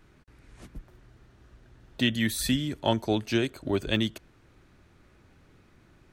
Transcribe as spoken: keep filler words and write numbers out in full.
Did you see Uncle Jake with any